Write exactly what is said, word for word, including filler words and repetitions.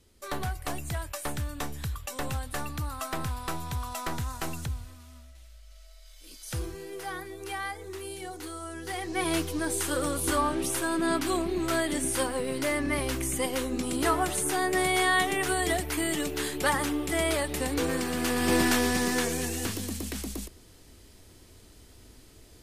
Bakacaksın bu adama. İçimden gelmiyordur demek nasıl zor sana bunları söylemek. Sevmiyorsan eğer bırakırım ben de yakanı.